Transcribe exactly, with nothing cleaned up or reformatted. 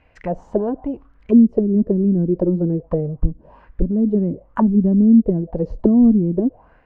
scassati e iniziò il mio cammino a ritroso nel tempo per leggere avidamente altre storie ed